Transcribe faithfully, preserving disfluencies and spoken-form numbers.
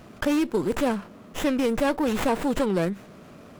可以补个觉，顺便照顾一下负重人。